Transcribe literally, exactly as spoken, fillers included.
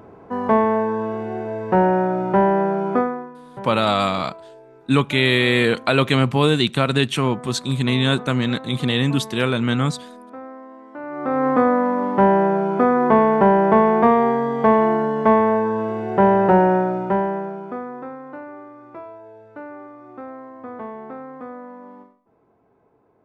Para lo que a lo que me puedo dedicar, de hecho, pues ingeniería también, ingeniería industrial al menos.